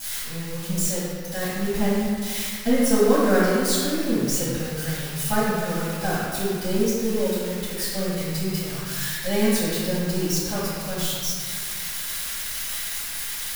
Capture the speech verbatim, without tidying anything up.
He said, uh, you can, and it's a wonder I didn't scream, said Billy Crane, fighting her way up through the dazed bewilderment to explain in detail an answer to Dundee's puzzled questions.